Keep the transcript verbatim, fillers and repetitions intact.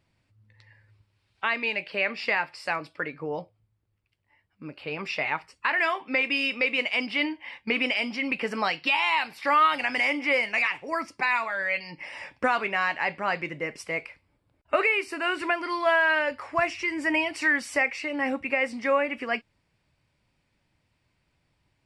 I mean, a camshaft sounds pretty cool. A camshaft. I don't know. Maybe, maybe an engine. Maybe an engine because I'm like, yeah, I'm strong and I'm an engine. I got horsepower and probably not. I'd probably be the dipstick. Okay, so those are my little uh, questions and answers section. I hope you guys enjoyed. If you like.